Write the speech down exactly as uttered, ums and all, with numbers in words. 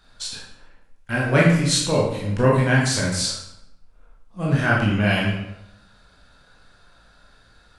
At length he spoke in broken accents. "Unhappy man!